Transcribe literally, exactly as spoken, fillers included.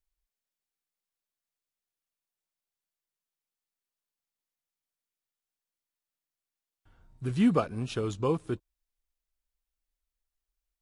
The View button shows both the